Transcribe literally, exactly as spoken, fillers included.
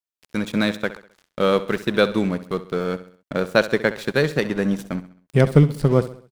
ты начинаешь так э, про себя думать. Вот, э, Саш, ты как считаешь себя гедонистом? Я абсолютно согласен.